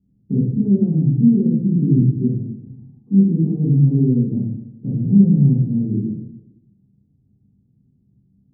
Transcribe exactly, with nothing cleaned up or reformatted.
Siellä suuria kysymyksiä kaikilta aihealueilta taivaan ja maan väliltä.